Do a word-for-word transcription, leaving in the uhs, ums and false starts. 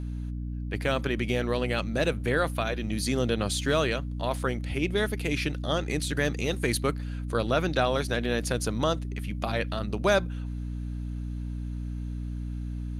The company began rolling out Meta Verified in New Zealand and Australia, offering paid verification on Instagram and Facebook for eleven dollars and ninety-nine cents a month if you buy it on the web,